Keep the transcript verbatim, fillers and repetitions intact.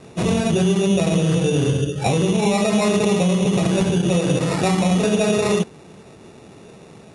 ಅವರು